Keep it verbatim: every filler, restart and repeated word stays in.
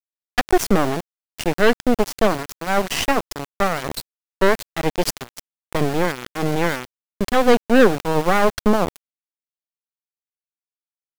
At this moment she heard through the stillness loud shouts and cries, first at a distance, then nearer and nearer, until they grew into a wild tumult.